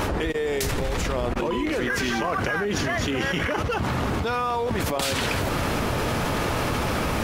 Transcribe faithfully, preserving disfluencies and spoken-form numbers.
Hey, Voltron. Oh, you guys are fucked. I made some tea. No, we'll be fine.